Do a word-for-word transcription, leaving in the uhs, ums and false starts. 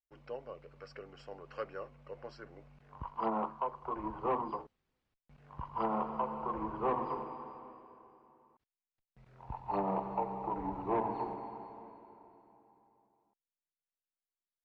Bout de temps, bah, parce qu'elle me semble très bien. Qu'en pensez-vous?